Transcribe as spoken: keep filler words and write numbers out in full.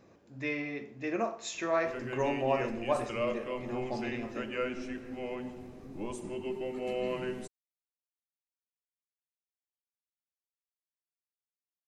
they they do not strive to grow more than what is needed, you know, for many of them.